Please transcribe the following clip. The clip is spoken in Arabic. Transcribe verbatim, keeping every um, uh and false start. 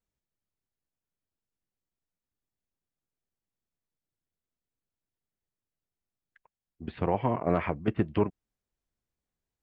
بصراحة انا حبيت الدور.